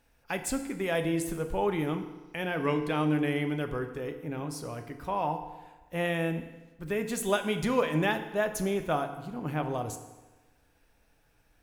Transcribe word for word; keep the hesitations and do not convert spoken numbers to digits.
I took the I Ds to the podium and I wrote down their name and their birthday, you know, so I could call. And but they just let me do it. And that that to me, I thought, you don't have a lot of